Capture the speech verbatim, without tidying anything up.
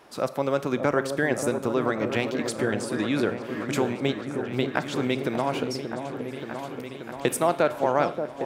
So a fundamentally better experience than delivering a janky experience to the user, which will make, may actually make them nauseous. It's not that far out.